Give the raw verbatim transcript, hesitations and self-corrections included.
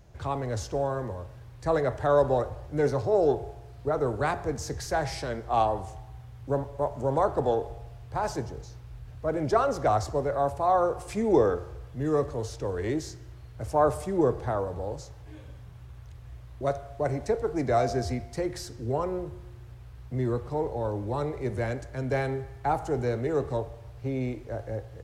calming a storm or telling a parable. And there's a whole rather rapid succession of rem- remarkable passages. But in John's gospel, there are far fewer miracle stories, far fewer parables. What, what he typically does is he takes one miracle or one event, and then after the miracle, he uh,